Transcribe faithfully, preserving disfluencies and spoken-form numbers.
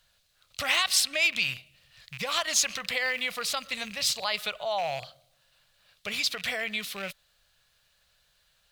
Perhaps, maybe, God isn't preparing you for something in this life at all, but he's preparing you for a